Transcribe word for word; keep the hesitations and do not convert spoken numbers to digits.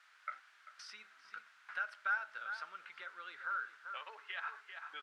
See, that's bad though. Someone could get really hurt. Oh yeah, yeah.